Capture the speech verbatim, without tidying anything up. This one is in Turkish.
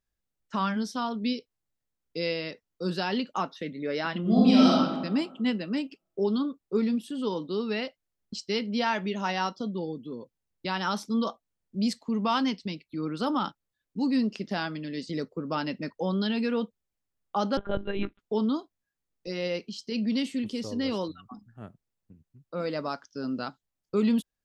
tanrısal bir e, özellik atfediliyor. Yani mumyalamak demek ne demek? Onun ölümsüz olduğu ve işte diğer bir hayata doğduğu. Yani aslında biz kurban etmek diyoruz ama bugünkü terminolojiyle kurban etmek. Onlara göre o adadayıp onu e, işte güneş ülkesine yollamak. Ha. Öyle baktığında. Ölümsüz